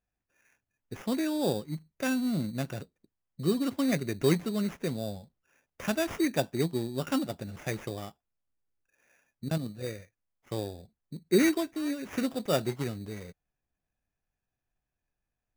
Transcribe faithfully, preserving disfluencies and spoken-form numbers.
で、それを一旦、なんか、Google 翻訳でドイツ語にしても、正しいかってよくわかんなかったのよ、最初は。なので、そう、英語にすることはできるんで、